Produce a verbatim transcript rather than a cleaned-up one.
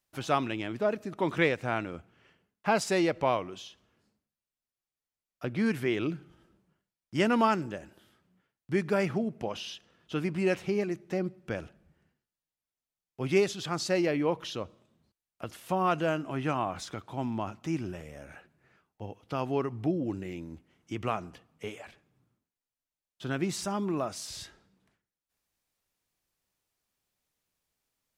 församlingen. Vi tar riktigt konkret här nu. Här säger Paulus att Gud vill genom anden bygga ihop oss så att vi blir ett heligt tempel. Och Jesus han säger ju också att Fadern och jag ska komma till er och ta vår boning ibland er. Så när vi samlas